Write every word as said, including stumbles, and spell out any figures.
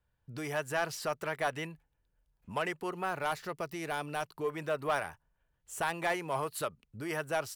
दुई हजार सत्रका दिन मणिपुरमा राष्ट्रपति रामनाथ कोविन्दद्वारा साङ्गाई महोत्सव दुई हजार